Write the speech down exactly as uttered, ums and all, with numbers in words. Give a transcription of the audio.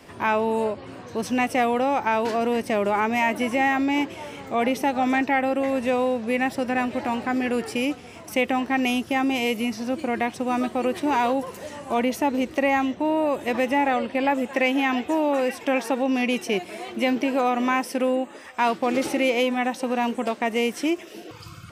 आउ उष्णा चाउल आउ अरुआ चाउल आम आज जाए आम ओडिशा गवर्नमेंट आड़ू जो बिना सुधर आमको टंका मिलूँ से टंका नहीं कि आम ए जिन सब प्रोडक्ट सब आम करूँ आउ ओडिशा भितरे आमको एवं जहाँ राउरकेला भितरे ही आमको स्टल सब मिली जमती कि अरमास रू आउ पुलिस रे यही मेड़ा सब आमको डका जाइए।